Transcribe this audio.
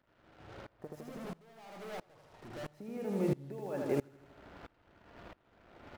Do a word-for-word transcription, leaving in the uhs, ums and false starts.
كثير من الدول العربية كثير من الدول